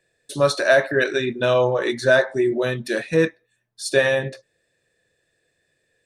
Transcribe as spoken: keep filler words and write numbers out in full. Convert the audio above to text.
must accurately know exactly when to hit, stand,